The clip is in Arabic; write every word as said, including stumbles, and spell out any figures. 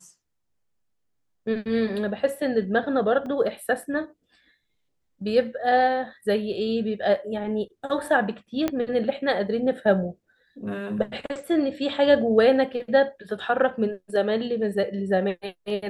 م- م. انا بحس ان دماغنا برضو احساسنا بيبقى زي ايه، بيبقى يعني اوسع بكتير من اللي احنا قادرين نفهمه. آه. بحس ان في حاجة جوانا كده بتتحرك من زمان لمز- لزمان،